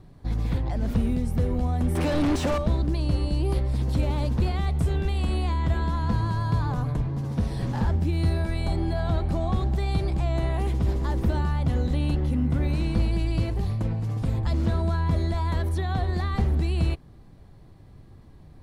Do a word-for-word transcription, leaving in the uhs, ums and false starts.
And the fears that once controlled me can't get to me at all. Up here in the cold thin air, I finally can breathe. I know I left a life behind.